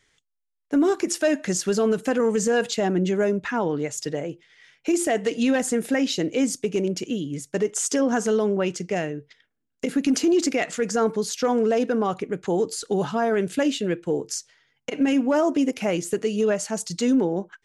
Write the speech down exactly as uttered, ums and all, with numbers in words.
The market's focus was on the Federal Reserve Chairman Jerome Powell yesterday. He said that U S inflation is beginning to ease, but it still has a long way to go. If we continue to get, for example, strong labour market reports or higher inflation reports, it may well be the case that the U S has to do more